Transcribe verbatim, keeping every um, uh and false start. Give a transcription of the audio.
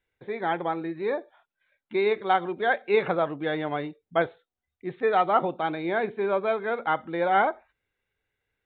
ऐसे ही गांठ मान लीजिए कि एक लाख रुपया एक हज़ार रुपया ई एम आई, बस इससे ज़्यादा होता नहीं है। इससे ज़्यादा अगर आप ले रहा है